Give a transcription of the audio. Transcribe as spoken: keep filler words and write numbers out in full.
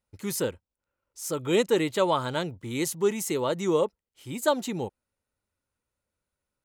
Thank you sir, सगळे तरेच्या वाहनांक बेस बरी सेवा दिवप हीच आमची मोख.